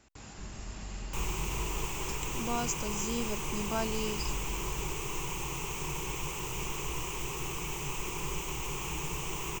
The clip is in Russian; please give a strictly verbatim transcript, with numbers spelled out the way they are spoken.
баста зиверт не болеть